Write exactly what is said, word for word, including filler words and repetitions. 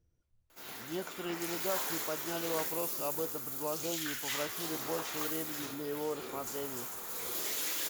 Некоторые делегации подняли вопрос об этом предложении и попросили больше времени для его рассмотрения.